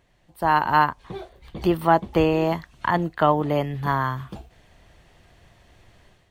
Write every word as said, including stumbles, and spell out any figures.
Caah tivate an ko len hna.